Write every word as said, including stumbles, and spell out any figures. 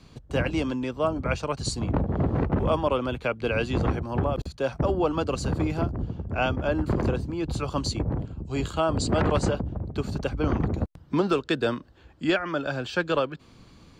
التعليم النظامي بعشرات السنين، وأمر الملك عبد العزيز رحمه الله بافتتاح أول مدرسة فيها عام ألف وثلاثمئة وتسعة وخمسين، وهي خامس مدرسة تفتتح بالمملكة. منذ القدم يعمل أهل شقرة